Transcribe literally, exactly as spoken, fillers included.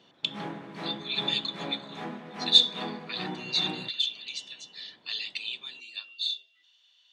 Los problemas económicos se sumaban a las tensiones regionalistas a las que iban ligados.